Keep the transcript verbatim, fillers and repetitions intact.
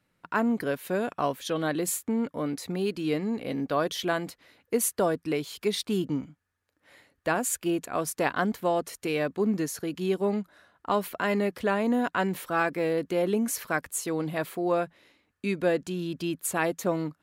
Angriffe auf Journalisten und Medien in Deutschland ist deutlich gestiegen. Das geht aus der Antwort der Bundesregierung auf eine kleine Anfrage der Linksfraktion hervor, über die die Zeitung